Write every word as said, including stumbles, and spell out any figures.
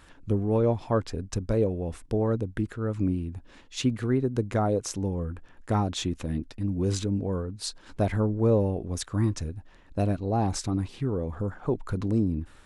The royal-hearted to Beowulf bore the beaker of mead. She greeted the Geats' lord. God she thanked in wisdom words, that her will was granted, that at last on a hero her hope could lean.